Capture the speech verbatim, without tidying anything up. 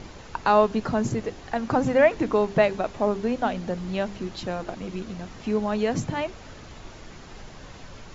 I will be consider I'm considering to go back, but probably not in the near future, but maybe in a few more years time.